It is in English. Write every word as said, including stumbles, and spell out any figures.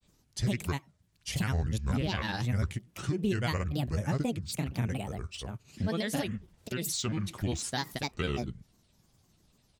take the challenge. Not yeah, you know, it could, could be that, better, yeah, but I, I think it's going to come together. Better, so. Well, there's like there's some cool stuff that the